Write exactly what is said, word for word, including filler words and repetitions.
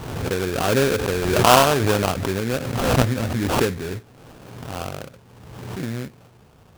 If they write it, if they realize they're not doing it, you should do. Uh,